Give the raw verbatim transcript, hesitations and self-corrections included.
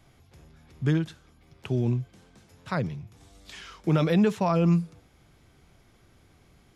Bild, Ton, Timing. Und am Ende vor allem